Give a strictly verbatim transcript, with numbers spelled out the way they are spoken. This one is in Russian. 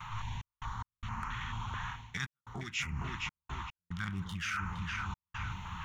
Это очень-очень, когда летишь, летишь.